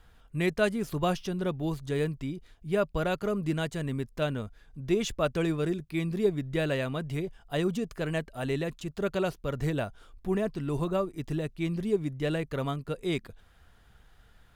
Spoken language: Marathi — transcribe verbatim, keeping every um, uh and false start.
नेताजी सुभाषचंद्र बोस जयंती या पराक्रम दिनाच्या निमित्तानं देश पातळीवरील केंद्रीय विद्यालयामध्ये आयोजित करण्यात आलेल्या चित्रकला स्पर्धेला पुण्यात लोहगाव इथल्या केंद्रीय विद्यालय क्रमांक एक